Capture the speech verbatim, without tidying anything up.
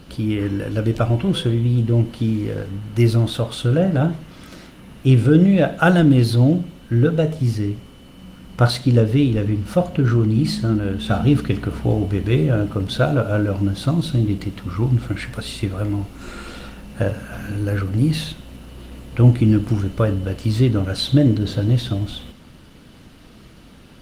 qui est l'abbé Parenteau, celui donc qui euh, désensorcelait là, est venu à, à la maison le baptiser. Parce qu'il avait, il avait une forte jaunisse, hein, le, ça arrive quelquefois au bébé, hein, comme ça, à leur naissance, hein, il était tout jaune, enfin je ne sais pas si c'est vraiment euh, la jaunisse. Donc il ne pouvait pas être baptisé dans la semaine de sa naissance.